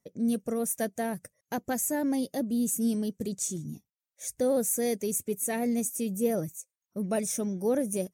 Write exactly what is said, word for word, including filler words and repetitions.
Не просто так, а по самой объяснимой причине. Что с этой специальностью делать? В большом городе